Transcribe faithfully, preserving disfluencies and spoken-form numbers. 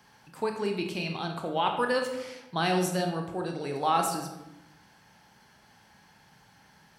quickly became uncooperative. Miles then reportedly lost his